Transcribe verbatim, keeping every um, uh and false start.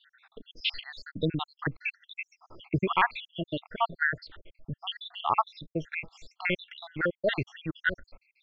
If you actually progress, one of the obstacles is finding your place. You have